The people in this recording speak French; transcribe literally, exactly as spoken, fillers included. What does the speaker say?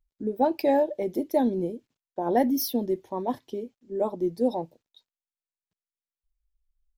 Le vainqueur est déterminé par l'addition des points marqués lors des deux rencontres.